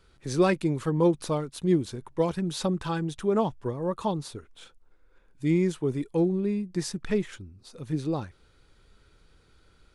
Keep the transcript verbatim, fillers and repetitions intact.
His liking for Mozart's music brought him sometimes to an opera or a concert. These were the only dissipations of his life.